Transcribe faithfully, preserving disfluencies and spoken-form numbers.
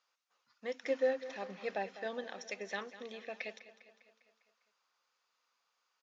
Mitgewirkt haben hierbei Firmen aus der gesamten Lieferkette.